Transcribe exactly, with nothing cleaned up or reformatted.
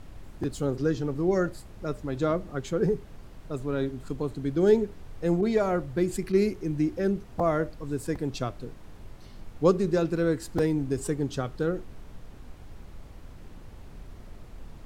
the translation of the words. That's my job, actually. That's what I'm supposed to be doing. And we are basically in the end part of the second chapter. What did the Alter Rebbe explain in the second chapter?